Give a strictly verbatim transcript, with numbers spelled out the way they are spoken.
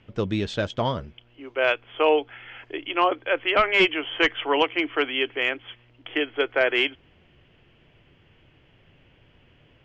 what they'll be assessed on. You bet. So, you know, at the young age of six, we're looking for the advanced kids at that age.